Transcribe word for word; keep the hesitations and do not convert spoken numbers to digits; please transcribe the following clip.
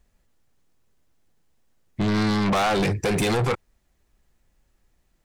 Mm, vale, te entiendo.